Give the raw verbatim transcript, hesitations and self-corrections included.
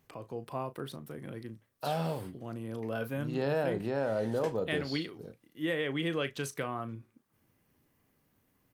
Puckle Pop or something like in oh, twenty eleven. Yeah, I yeah, I know about and this. And we, yeah. yeah, yeah, we had like just gone